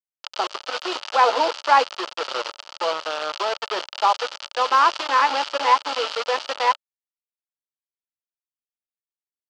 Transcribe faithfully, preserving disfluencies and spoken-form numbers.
Well, who strikes this? Well, uh, where did it stop it? So Mark and I went to Mac and we went to Mac.